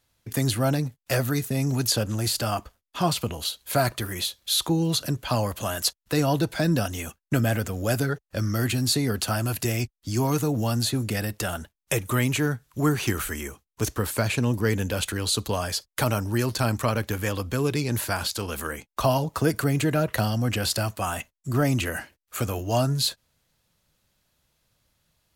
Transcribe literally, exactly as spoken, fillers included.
things running, everything would suddenly stop. Hospitals, factories, schools, and power plants, they all depend on you. No matter the weather, emergency, or time of day, you're the ones who get it done. At Grainger, we're here for you. With professional-grade industrial supplies, count on real-time product availability and fast delivery. Call, click Grainger dot com, or just stop by. Grainger, for the ones